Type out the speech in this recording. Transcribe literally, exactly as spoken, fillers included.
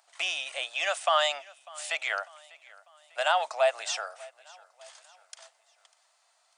be a unifying figure, then I will gladly serve.